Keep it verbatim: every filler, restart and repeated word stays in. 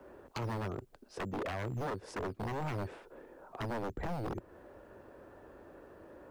"All I want," said the owl, "you've saved my life. I'll never pay you."